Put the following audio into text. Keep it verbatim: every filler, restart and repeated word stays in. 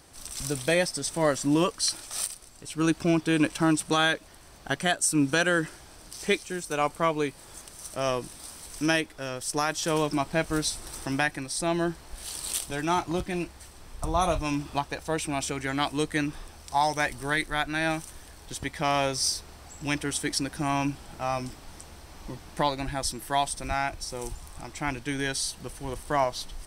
the best as far as looks. It's really pointed and it turns black. I got some better pictures that I'll probably uh, make a slideshow of my peppers from back in the summer. They're not looking, a lot of them, like that first one I showed you, are not looking all that great right now, just because winter's fixing to come. Um, we're probably going to have some frost tonight, so I'm trying to do this before the frost.